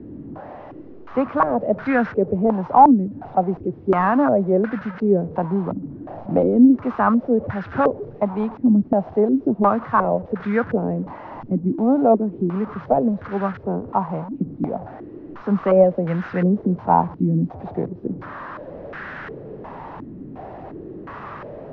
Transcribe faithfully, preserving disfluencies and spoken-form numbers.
Det er klart, at dyr skal behandles ordentligt, og vi skal fjerne og hjælpe de dyr, der lider. Men vi skal samtidig passe på, at vi ikke kommer til at stille så høje krav til dyreplejen, at vi udelukker hele befolkningsgrupper for at have et dyr. Som sagde altså Jens Svenningsen fra Dyrenes Beskyttelse.